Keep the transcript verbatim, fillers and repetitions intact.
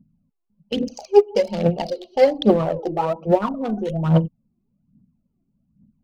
It said to him that it fell to earth about one hundred miles.